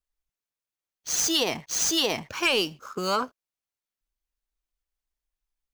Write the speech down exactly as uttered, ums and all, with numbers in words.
谢谢配合。